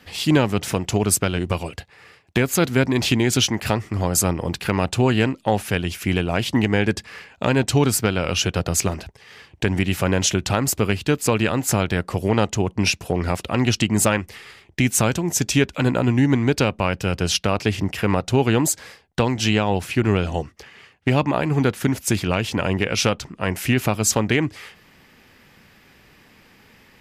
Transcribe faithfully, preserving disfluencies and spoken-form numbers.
China wird von Todeswelle überrollt. Derzeit werden in chinesischen Krankenhäusern und Krematorien auffällig viele Leichen gemeldet. Eine Todeswelle erschüttert das Land. Denn wie die Financial Times berichtet, soll die Anzahl der Corona-Toten sprunghaft angestiegen sein. Die Zeitung zitiert einen anonymen Mitarbeiter des staatlichen Krematoriums Dongjiao Funeral Home. Wir haben hundertfünfzig Leichen eingeäschert, ein Vielfaches von dem,